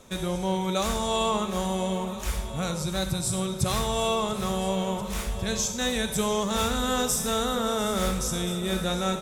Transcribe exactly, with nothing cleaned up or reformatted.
دو مولانا حضرت سلطانا تشنه تو هستم سید